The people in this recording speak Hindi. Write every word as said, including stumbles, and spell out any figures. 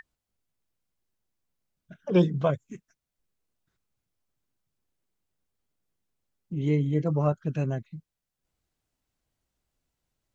अरे भाई, ये ये तो बहुत खतरनाक है।